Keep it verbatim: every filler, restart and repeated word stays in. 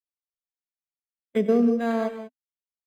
うどんが